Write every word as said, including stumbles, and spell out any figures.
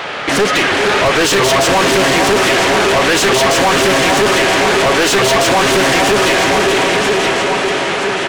fifty, R V six six one fifty fifty, R V six six one fifty fifty, R V six six one fifty fifty.